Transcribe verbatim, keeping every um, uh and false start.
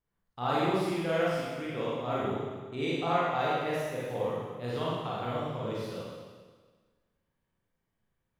আই অ' চিৰ দ্বাৰা স্বীকৃত আৰু এ আৰ আই এছ এফৰ এজন সাধাৰণ সদস্য।